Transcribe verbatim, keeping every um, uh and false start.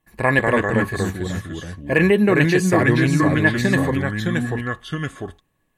tranne per alcune fessure, rendendo necessaria un'illuminazione forte.